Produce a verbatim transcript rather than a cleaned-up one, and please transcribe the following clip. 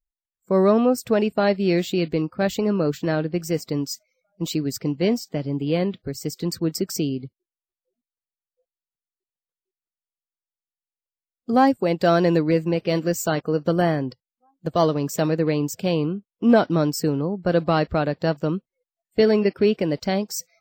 For almost twenty-five years she had been crushing emotion out of existence, and she was convinced that in the end persistence would succeed. Life went on in the rhythmic, endless cycle of the land. The following summer the rains came, not monsoonal, but a by-product of them, filling the creek and the tanks,